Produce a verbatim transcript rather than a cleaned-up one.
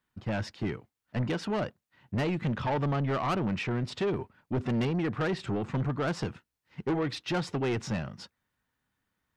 Podcast Q. And guess what? Now you can call them on your auto insurance too with the Name Your Price tool from Progressive. It works just the way it sounds.